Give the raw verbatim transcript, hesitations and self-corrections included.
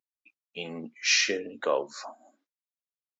in Chernigov.